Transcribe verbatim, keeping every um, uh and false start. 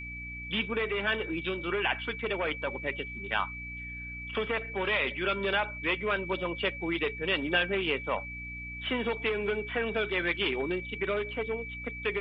미군에 대한 의존도를 낮출 필요가 있다고 밝혔습니다. 조셉 보렐 유럽연합 외교안보정책 고위 대표는 이날 회의에서 신속 대응 등 창설 계획이 오는 십일월 최종 채택되게